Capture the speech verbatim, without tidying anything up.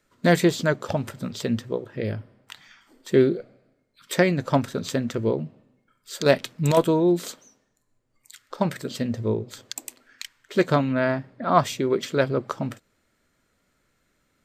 Notice no confidence interval here. To obtain the confidence interval, select Models, Confidence Intervals. Click on there, it asks you which level of confidence.